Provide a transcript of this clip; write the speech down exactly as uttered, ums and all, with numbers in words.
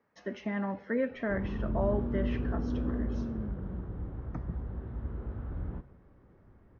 the channel free of charge to all Dish customers.